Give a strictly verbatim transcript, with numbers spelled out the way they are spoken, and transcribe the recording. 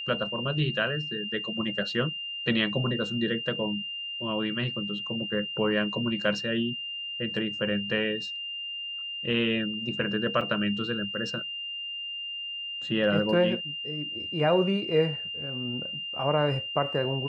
plataformas digitales de, de comunicación, tenían comunicación directa con, con Audi México, entonces como que podían comunicarse ahí entre diferentes, eh, diferentes departamentos de la empresa. Sí, era algo Esto es, bien. y y Audi es, em, ahora es parte de algún